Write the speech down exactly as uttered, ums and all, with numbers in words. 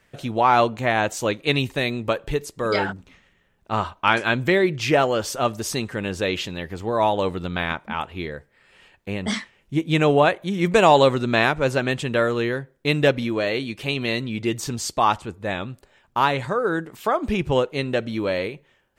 Wildcats, like anything but Pittsburgh. Yeah. Uh, I, I'm very jealous of the synchronization there because we're all over the map out here. And you, you know what? You, you've been all over the map, as I mentioned earlier. N W A, you came in, you did some spots with them. I heard from people at N W A